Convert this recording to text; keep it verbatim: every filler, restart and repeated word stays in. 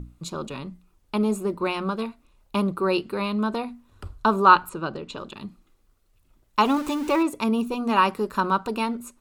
children and is the grandmother and great-grandmother of lots of other children. I don't think there is anything that I could come up against